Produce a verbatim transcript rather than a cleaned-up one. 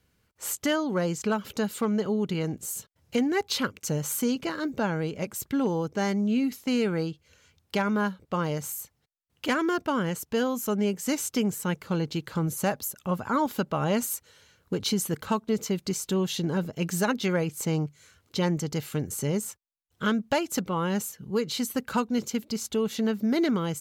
still raised laughter from the audience. In their chapter, Seeger and Barry explore their new theory, gamma bias. Gamma bias builds on the existing psychology concepts of alpha bias, which is the cognitive distortion of exaggerating gender differences, and beta bias, which is the cognitive distortion of minimized